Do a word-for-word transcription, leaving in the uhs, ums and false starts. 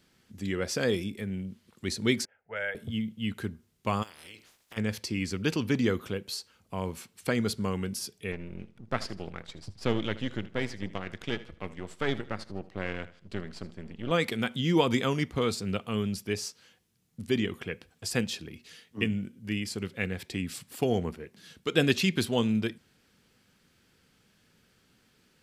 the U S A in recent weeks, where you, you could buy N F Ts of little video clips of famous moments in basketball matches. So like you could basically buy the clip of your favorite basketball player doing something that you like, and that you are the only person that owns this video clip, essentially, mm. in the sort of N F T f- form of it. But then the cheapest one that